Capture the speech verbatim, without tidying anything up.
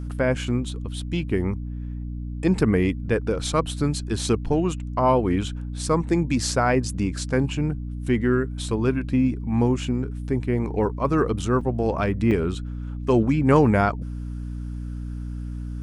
fashions of speaking intimate that the substance is supposed always something besides the extension, figure, solidity, motion, thinking, or other observable ideas, though we know not